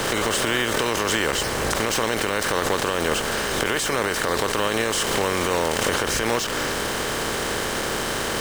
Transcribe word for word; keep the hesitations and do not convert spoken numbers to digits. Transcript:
Hay que construir todos los días, no solamente una vez cada cuatro años, pero es una vez cada cuatro años cuando ejercemos